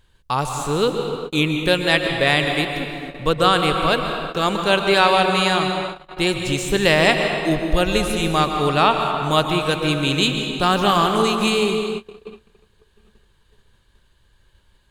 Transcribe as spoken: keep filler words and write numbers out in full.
अस internet bandwidth बधाने पर कम्म करदे आवा 'रने आं ते जिसलै उप्परली सीमा कोला मती गति मिली तां र्‌हान होई गे।